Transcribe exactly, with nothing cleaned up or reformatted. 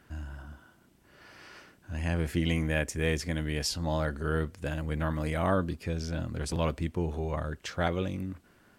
I have a feeling that today is going to be a smaller group than we normally are because um, there's a lot of people who are traveling